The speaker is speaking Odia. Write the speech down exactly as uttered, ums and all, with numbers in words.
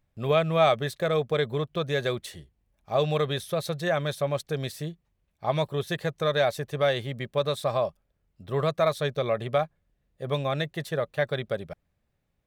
ନୂଆ ନୂଆ ଆବିଷ୍କାର ଉପରେ ଗୁରୁତ୍ୱ ଦିଆଯାଉଛି, ଆଉ ମୋର ବିଶ୍ୱାସ ଯେ ଆମେ ସମସ୍ତେ ମିଶି ଆମ କୃଷି କ୍ଷେତ୍ରରେ ଆସିଥିବା ଏହି ବିପଦ ସହ ଦୃଢ଼ତାର ସହିତ ଲଢ଼ିବା ଏବଂ ଅନେକ କିଛି ରକ୍ଷା କରିପାରିବା ।